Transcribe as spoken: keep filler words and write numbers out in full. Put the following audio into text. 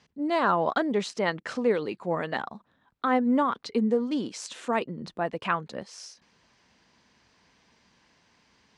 Now understand clearly, Coronel. I'm not in the least frightened by the Countess.